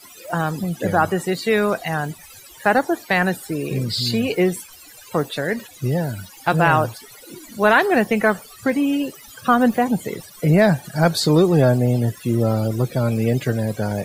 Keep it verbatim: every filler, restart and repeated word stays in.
um, about this issue. And Fed Up with Fantasy, mm-hmm. she is tortured yeah. about yeah. what I'm going to think are pretty common fantasies. Yeah, absolutely. I mean, if you uh, look on the internet, uh,